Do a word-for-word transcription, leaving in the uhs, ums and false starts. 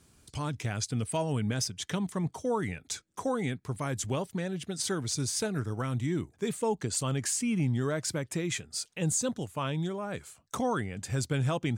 Podcast and the following message come from Corient. Corient provides wealth management services centered around you. They focus on exceeding your expectations and simplifying your life. Corient has been helping